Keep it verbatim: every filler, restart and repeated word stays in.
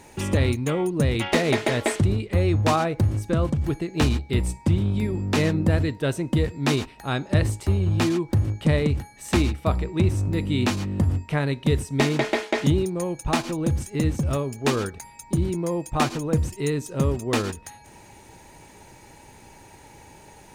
Stay, no lay, day, that's D A Y, spelled with an E. It's D U M that it doesn't get me. I'm S T U K C. Fuck, at least Nikki kinda gets me. Emo-pocalypse is a word. Emo-pocalypse is a word.